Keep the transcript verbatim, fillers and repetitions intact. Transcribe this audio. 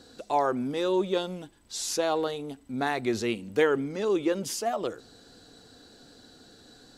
are million-selling magazine. They're million seller.